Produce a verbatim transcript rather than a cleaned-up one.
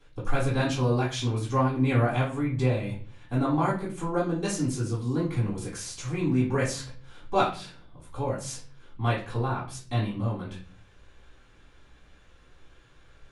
The presidential election was drawing nearer every day, and the market for reminiscences of Lincoln was extremely brisk, but, of course, might collapse any moment.